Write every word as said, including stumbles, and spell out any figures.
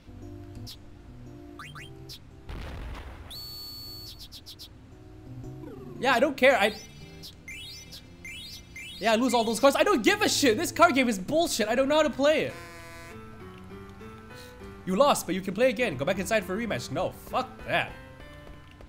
Yeah, I don't care. I... Yeah, I lose all those cards. I don't give a shit. This card game is bullshit. I don't know how to play it. You lost, but you can play again. Go back inside for a rematch. No, fuck that.